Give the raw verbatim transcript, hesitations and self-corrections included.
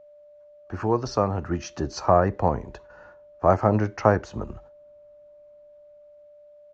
Before the sun had reached its high point, five hundred tribesmen